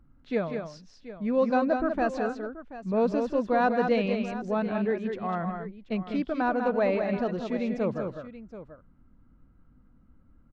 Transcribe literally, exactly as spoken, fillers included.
Jones. You will gun the professor. Moses will grab the dames, one under each arm, and keep him out of the way until the shooting's over.